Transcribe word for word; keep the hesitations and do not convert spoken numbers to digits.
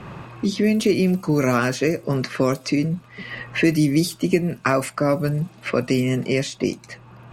Ich wünsche ihm Courage und Fortune für die wichtigen Aufgaben, vor denen er steht.